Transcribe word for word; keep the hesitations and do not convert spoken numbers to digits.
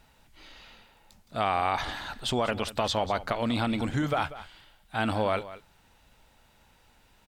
ää, suoritustaso, vaikka on ihan niin kuin hyvä N H L